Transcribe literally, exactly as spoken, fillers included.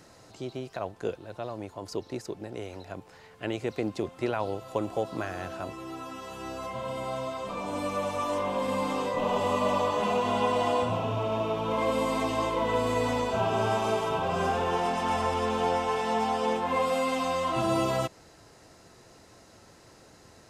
ที่ที่เราเกิดแล้วก็เรามีความสุขที่สุดนั่นเองครับอันนี้คือเป็นจุดที่เราค้นพบมาครับ